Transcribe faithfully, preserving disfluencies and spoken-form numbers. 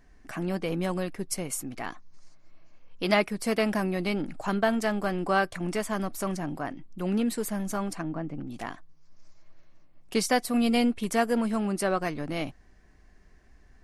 강요 네 명을 교체했습니다. 이날 교체된 강요는 관방장관과 경제산업성 장관, 농림수산성 장관 등입니다. 기시다 총리는 비자금 의혹 문제와 관련해